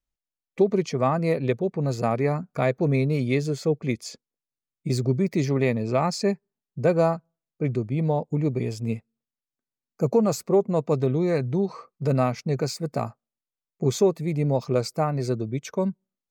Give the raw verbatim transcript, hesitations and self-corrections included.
To pričevanje lepo ponazarja, kaj pomeni Jezusov klic. Izgubiti življenje zase, da ga pridobimo v ljubezni. Kako nasprotno pa deluje duh današnjega sveta. Povsod vidimo hlastanje za dobičkom,